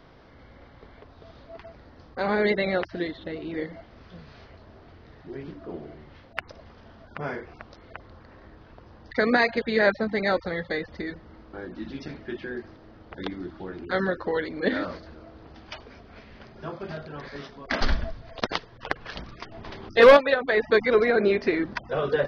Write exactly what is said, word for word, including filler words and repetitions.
I don't have anything else to do today either. Where you going? Alright. Come back if you have something else on your face too. Alright, did you take a picture? Are you recording this? I'm recording this. No. Don't put nothing on Facebook. It won't be on Facebook, it'll be on YouTube. Oh, that's